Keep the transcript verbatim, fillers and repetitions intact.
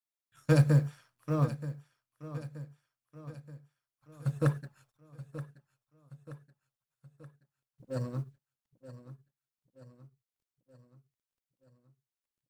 Pronto, pronto, pronto, pronto, pronto. Aham, aham, aham, aham, aham.